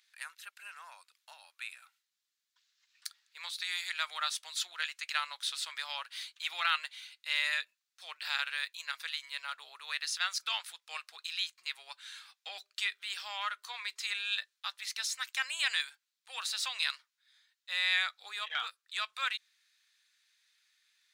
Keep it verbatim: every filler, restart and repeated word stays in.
Entreprenad A B. Vi måste ju hylla våra sponsorer lite grann också som vi har i våran eh, podd här innanför linjerna då. Då är det svensk damfotboll på elitnivå. Och vi har kommit till att vi ska snacka ner nu vårsäsongen. Eh, och jag, ja. jag börjar...